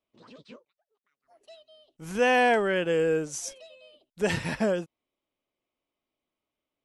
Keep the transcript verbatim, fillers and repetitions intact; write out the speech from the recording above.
There it is. There.